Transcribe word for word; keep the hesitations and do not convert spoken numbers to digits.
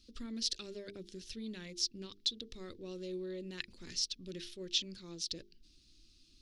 He promised other of the three knights not to depart while they were in that quest, but if fortune caused it.